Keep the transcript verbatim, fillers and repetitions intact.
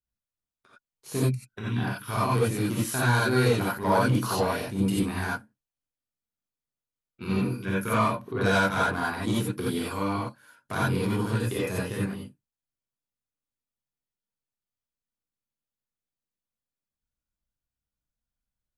ซึ่งอ่าเขาเอาไปซื้อพิซซาด้วยหลักร้อยบิตคอยน์อะจริงๆนะครับอืมแล้วก็เวลาผ่านมายี่สิบปีเขาป่านนี้ไม่รู้เขาจะเสียใจแค่ไหน